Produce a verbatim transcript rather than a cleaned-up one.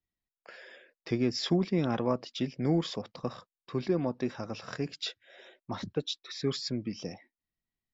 Тэгээд сүүлийн арваад жил нүүрс утгах, төлөө модыг хагалгахыг ч мартаж төсөөрсөн билээ.